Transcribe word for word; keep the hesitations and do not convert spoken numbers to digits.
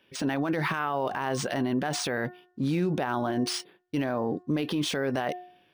And I wonder how, as an investor, you balance, you know, making sure that